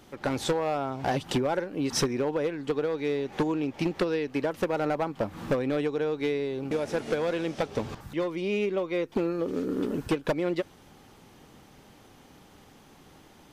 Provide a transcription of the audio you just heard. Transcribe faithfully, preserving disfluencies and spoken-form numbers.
Alcanzó a, a esquivar y se tiró para él. Yo creo que tuvo el instinto de tirarse para la pampa. Hoy no, yo creo que iba a ser peor el impacto. Yo vi lo que, que el camión ya...